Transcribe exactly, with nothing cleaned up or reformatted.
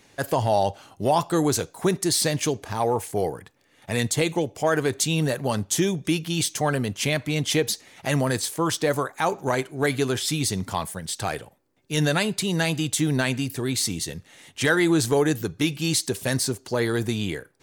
At the Hall, Walker was a quintessential power forward, an integral part of a team that won two Big East tournament championships and won its first ever outright regular season conference title. In the nineteen ninety-two ninety-three season, Jerry was voted the Big East Defensive Player of the Year.